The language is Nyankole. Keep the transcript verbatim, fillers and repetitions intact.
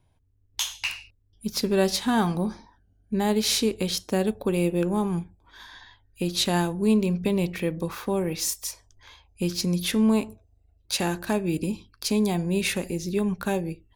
Ekibira kihango narishi ekitarikureeberwamu ekya Wind Impenetrable Forest. Eki ni kimwe kyakabiri ky'enyamaishwa eziri omu kabi.